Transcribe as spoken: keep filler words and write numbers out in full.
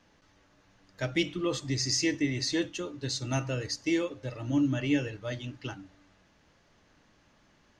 Capítulos diecisiete y dieciocho de Sonata de estío de Ramón María del Valle-Inclán.